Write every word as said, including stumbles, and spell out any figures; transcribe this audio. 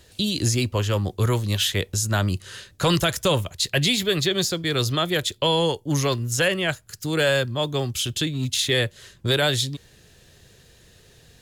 i z jej poziomu również się z nami kontaktować. A dziś będziemy sobie rozmawiać o urządzeniach, które mogą przyczynić się wyraźnie